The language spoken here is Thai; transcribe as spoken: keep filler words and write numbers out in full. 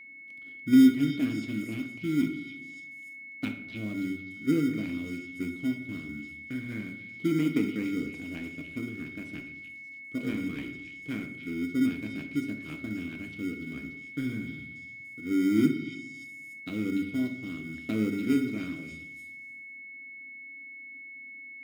มีทั้งการชำระที่ตัดทอนเรื่องราวหรือข้อความที่ไม่เป็นประโยชน์อะไรกับพระมหากษัตริย์พระองค์ใหม่หรือพระมหากษัตริย์ที่สถาปนาราชวงศ์ใหม่หรือเติมข้อความเติมเรื่องราว